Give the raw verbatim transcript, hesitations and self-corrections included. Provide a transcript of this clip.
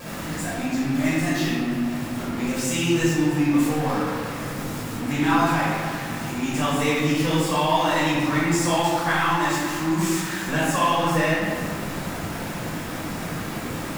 Because that means we've been paying attention. We have seen this movie before. Movie Malachi. He tells David he killed Saul, and he brings Saul's crown as proof that Saul was dead.